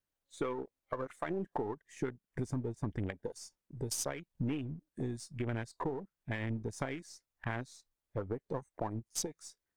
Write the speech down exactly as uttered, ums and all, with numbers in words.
So our final code should resemble something like this. The site name is given as core and the size has a width of zero point six